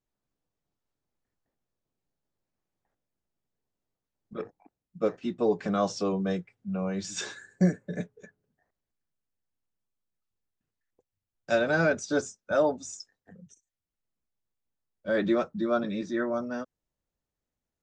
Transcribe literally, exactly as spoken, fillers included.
But but people can also make noise. I don't know, it's just elves. All right, do you want do you want an easier one now?